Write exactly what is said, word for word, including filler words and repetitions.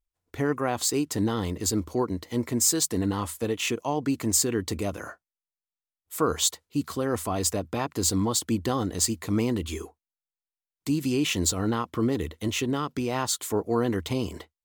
Paragraphs eight to nine is important and consistent enough that it should all be considered together. First, he clarifies that baptism must be done as he commanded you. Deviations are not permitted and should not be asked for or entertained.